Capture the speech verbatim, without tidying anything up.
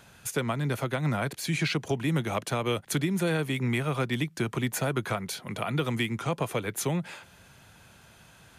dass der Mann in der Vergangenheit psychische Probleme gehabt habe. Zudem sei er wegen mehrerer Delikte Polizei bekannt, unter anderem wegen Körperverletzung.